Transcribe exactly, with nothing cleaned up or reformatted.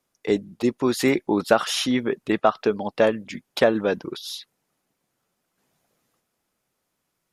est déposé aux Archives départementales du Calvados.